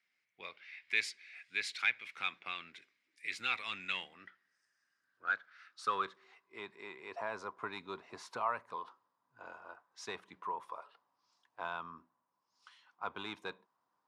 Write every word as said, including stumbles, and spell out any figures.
Well, this this type of compound is not unknown, right? So it it it has a pretty good historical uh, safety profile. Um, I believe that